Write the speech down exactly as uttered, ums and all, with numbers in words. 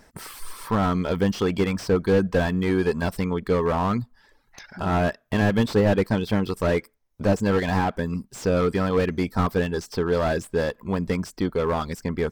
from eventually getting so good that I knew that nothing would go wrong. Uh, and I eventually had to come to terms with, like, that's never going to happen. So the only way to be confident is to realize that when things do go wrong, it's going to be